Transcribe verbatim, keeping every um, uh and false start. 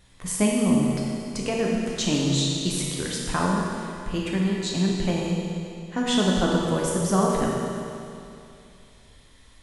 The same moment, together with the change, he secures power, patronage, and pay. How shall the public voice absolve him?